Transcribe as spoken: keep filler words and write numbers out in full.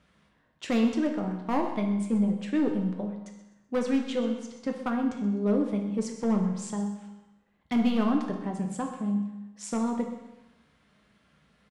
trained to regard all things in their true import, was rejoiced to find him loathing his former self, and beyond the present suffering saw the